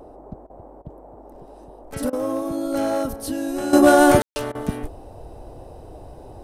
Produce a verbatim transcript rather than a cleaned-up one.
Don't love too much.